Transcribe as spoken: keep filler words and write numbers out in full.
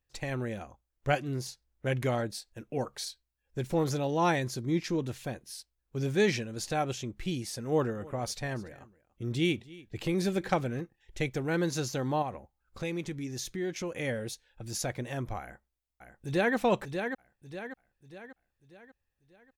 Tamriel, Bretons, Redguards, and Orcs, that forms an alliance of mutual defense, with a vision of establishing peace and order across Tamriel. Indeed, the kings of the Covenant take the Remnants as their model, claiming to be the spiritual heirs of the Second Empire. The Daggerfall, the Dagger, the Dagger, the Dagger, the Dagger, the Dagger.